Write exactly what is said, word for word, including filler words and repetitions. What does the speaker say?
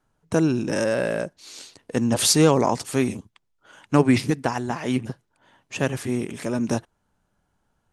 حتى ال- آه، النفسية والعاطفية، ان هو بيشد على اللعيبة، مش عارف ايه الكلام ده.